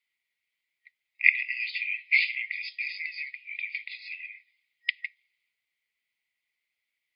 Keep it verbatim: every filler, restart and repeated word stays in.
schlägt das passende Symbol dafür zu sehen.